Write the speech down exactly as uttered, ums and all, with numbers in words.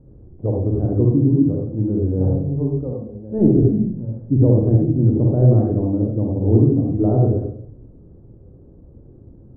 zal het waarschijnlijk ook niet doen, zal iets minder... Uh, dat is niet goed gekomen. Nee, nee, precies. Ja. Die zal waarschijnlijk iets minder stap bijmaken dan, uh, dan van Hooydonk, maar Pilatus.